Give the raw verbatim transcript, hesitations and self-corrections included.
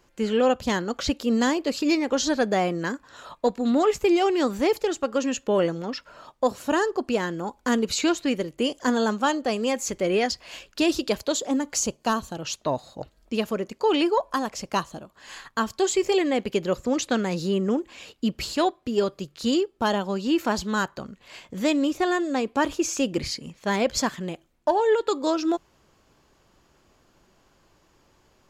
της Λόρα Πιάνο ξεκινάει το χίλια εννιακόσια σαράντα ένα, όπου μόλις τελειώνει ο δεύτερος παγκόσμιος πόλεμος, ο Φράνκο Πιάνο, ανιψιός του ιδρυτή, αναλαμβάνει τα ενία της εταιρείας και έχει και αυτός ένα ξεκάθαρο στόχο. Διαφορετικό λίγο, αλλά ξεκάθαρο. Αυτός ήθελε να επικεντρωθούν στο να γίνουν η πιο ποιοτική παραγωγή υφασμάτων. Δεν ήθελαν να υπάρχει σύγκριση. Θα έψαχνε όλο τον κόσμο